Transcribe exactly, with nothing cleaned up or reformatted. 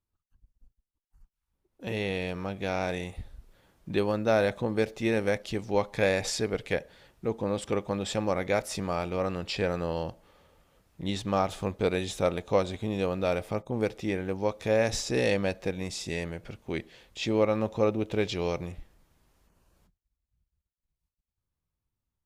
E magari devo andare a convertire vecchie V H S perché lo conosco da quando siamo ragazzi, ma allora non c'erano gli smartphone per registrare le cose, quindi devo andare a far convertire le V H S e metterle insieme, per cui ci vorranno ancora due o tre giorni.